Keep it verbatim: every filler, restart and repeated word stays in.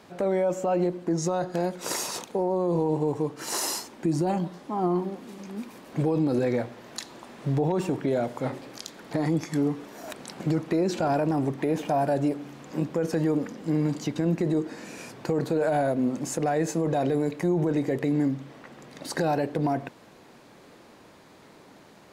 तो ऐसा ये पिज़्ज़ा है, ओह पिज़्ज़ा बहुत मज़े का। बहुत शुक्रिया आपका, थैंक यू। जो टेस्ट आ रहा ना वो टेस्ट आ रहा जी। ऊपर से जो चिकन के जो थोड़े थोड़े स्लाइस वो डाले हुए क्यूब वाली कटिंग में, उसका आ रहा है टमाटर।